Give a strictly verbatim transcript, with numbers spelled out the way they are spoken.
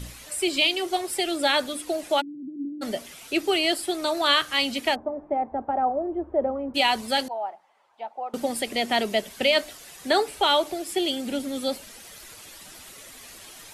oxigênio vão ser usados conforme a demanda e por isso não há a indicação certa para onde serão enviados agora. De acordo com o secretário Beto Preto, não faltam cilindros nos hospitais.